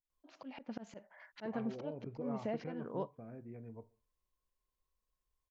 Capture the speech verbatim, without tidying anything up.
في كل حته فساد. فانت هو المفترض اه بالظبط، تكون على فكره هنا مسافر في و... مصر عادي يعني بط...